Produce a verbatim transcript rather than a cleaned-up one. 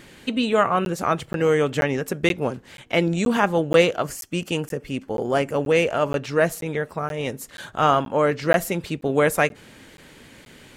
Maybe you're on this entrepreneurial journey. That's a big one. And you have a way of speaking to people, like a way of addressing your clients um, or addressing people where it's like,